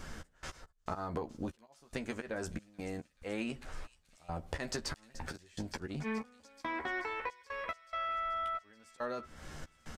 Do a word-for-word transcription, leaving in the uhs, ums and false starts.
Uh, but we can also think of it as being in A uh, pentatonic position three. We're going to start up